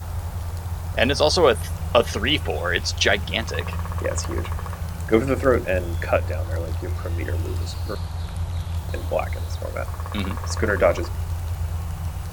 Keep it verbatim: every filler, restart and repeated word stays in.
And it's also a a three four. It's gigantic. Yeah, it's huge. Go for the throat and cut down there like your Prometer moves in black in this format. Mm-hmm. Schooner dodges